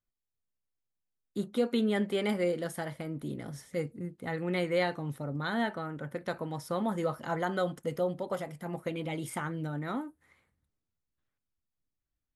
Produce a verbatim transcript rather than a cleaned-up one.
¿Y qué opinión tienes de los argentinos? Eh, ¿Alguna idea conformada con respecto a cómo somos? Digo, hablando un- de todo un poco ya que estamos generalizando, ¿no?